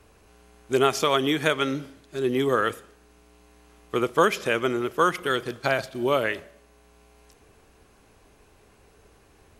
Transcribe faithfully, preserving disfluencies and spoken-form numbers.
Then I saw a new heaven and a new earth, for the first heaven and the first earth had passed away,